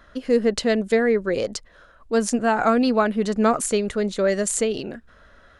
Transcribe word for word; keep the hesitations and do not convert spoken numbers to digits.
who had turned very red, was the only one who did not seem to enjoy the scene.